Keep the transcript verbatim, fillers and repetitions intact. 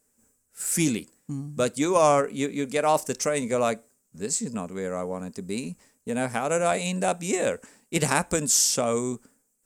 feeling. Mm. But you are you, you get off the train, you go like, this is not where I wanted to be. You know, how did I end up here? It happens so